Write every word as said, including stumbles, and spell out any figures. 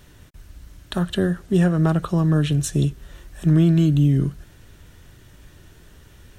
Doctor, we have a medical emergency, and we need you.